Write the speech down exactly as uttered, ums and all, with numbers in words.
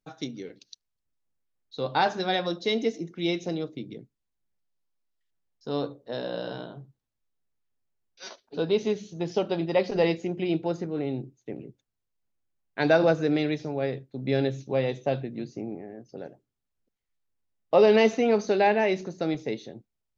figure. So as the variable changes, it creates a new figure. So, uh, so this is the sort of interaction that is simply impossible in Streamlit. And that was the main reason why, to be honest, why I started using uh, Solara. Other nice thing of Solara is customization.